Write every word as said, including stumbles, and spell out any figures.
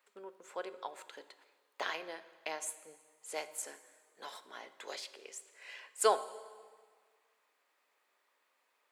Minuten vor dem Auftritt deine ersten Sätze nochmal durchgehst. So.